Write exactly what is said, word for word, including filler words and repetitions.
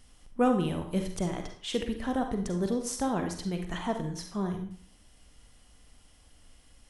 Romeo, if dead, should be cut up into little stars to make the heavens fine.